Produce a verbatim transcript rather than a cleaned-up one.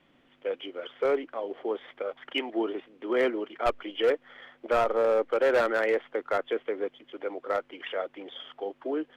tergiversări, au fost schimburi, dueluri aprige, dar părerea mea este că acest exercițiu democratic și-a atins scopul